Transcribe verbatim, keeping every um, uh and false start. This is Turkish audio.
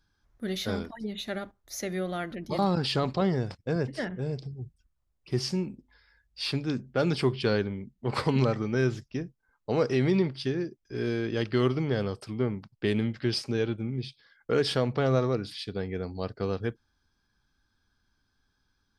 Böyle Evet. şampanya, şarap seviyorlardır diye Aa, düşünüyorum. şampanya. Değil Evet. mi? Evet. Evet. Kesin. Şimdi ben de çok cahilim o konularda ne yazık ki. Ama eminim ki e, ya gördüm yani hatırlıyorum. Beynimin bir köşesinde yer edinmiş. Öyle şampanyalar var İsviçre'den gelen markalar. Hep